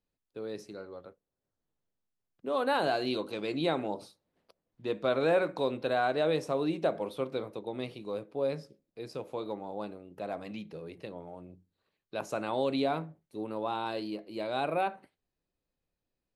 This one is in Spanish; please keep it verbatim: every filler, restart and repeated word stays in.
Te voy a decir algo ahora. No, nada, digo que veníamos de perder contra Arabia Saudita, por suerte nos tocó México después. Eso fue como, bueno, un caramelito, ¿viste? Como un- la zanahoria que uno va y, y agarra.